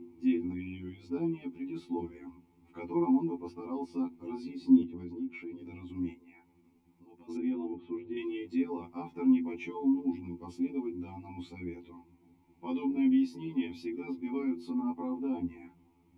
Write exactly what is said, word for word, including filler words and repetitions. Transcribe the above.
отдельное ее издание предисловием, в котором он бы постарался разъяснить возникшее недоразумение. Но по зрелом обсуждении дела автор не почел нужным последовать данному совету. Подобные объяснения всегда сбиваются на оправдание,